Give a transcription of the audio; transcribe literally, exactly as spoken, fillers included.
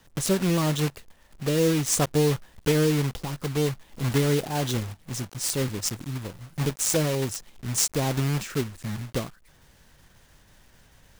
A certain logic, very supple, very implacable, and very agile, is at the service of evil, and excels in stabbing truth in the dark.